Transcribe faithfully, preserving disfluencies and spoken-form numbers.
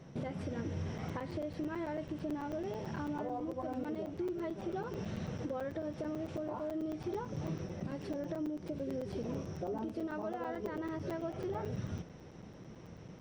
যাচ্ছিলাম, আর সেই সময় ওরা কিছু না বলে আমার মানে দুই ভাই ছিল, বড়টা হচ্ছে আমাকে কোলে করে নিয়েছিল আর ছোটটা মুখ চেপে ধরেছিল, কিছু না বলে ওরা টানা হাসলা করছিল।